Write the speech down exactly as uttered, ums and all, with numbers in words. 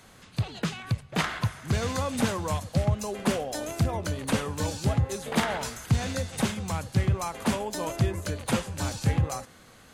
Mirror, mirror on the wall, tell me, mirror, what is wrong? Can it be my daylight clothes or is it just my daylight?